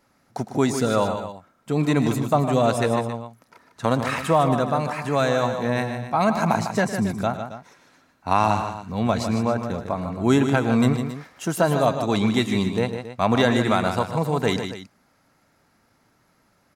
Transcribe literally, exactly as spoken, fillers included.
굽고 있어요. 쫑디는 무슨 빵 좋아하세요? 저는 다 좋아합니다. 빵 다 좋아해요. 예. 빵은 다 맛있지 않습니까? 아, 너무 맛있는 것 같아요, 빵은. 오일팔공님, 출산휴가 앞두고 인계 중인데 마무리할 일이 많아서 평소보다 일...